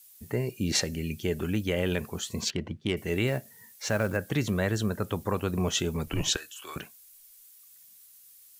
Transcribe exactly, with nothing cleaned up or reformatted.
η εισαγγελική εντολή για έλεγχο στην σχετική εταιρεία σαράντα τρεις μέρες μετά το πρώτο δημοσίευμα του Inside Story.